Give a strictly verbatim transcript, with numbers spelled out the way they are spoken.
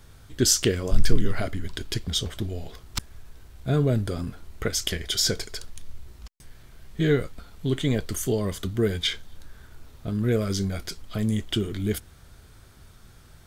the scale until you're happy with the thickness of the wall. And when done, press K to set it. Here, looking at the floor of the bridge, I'm realizing that I need to lift